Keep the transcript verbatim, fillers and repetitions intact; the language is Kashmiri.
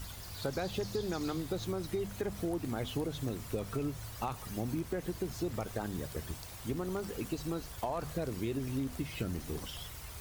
سدہ شیٚتھ تہٕ نمنمتس منٛز گٔیہِ ترٛےٚ فوج میسورس منٛز دٲخل، اکھ ممبئی پٮ۪ٹھٕ تہٕ زٕ برطانیہ پٮ۪ٹھٕ، یِمن منٛز أکِس منٛز آرتھر ویلزلی تہِ شٲمِل اوس۔